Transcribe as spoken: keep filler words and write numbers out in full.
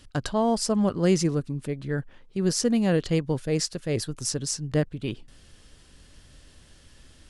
A tall, somewhat lazy-looking figure, he was sitting at a table face-to-face with the citizen deputy.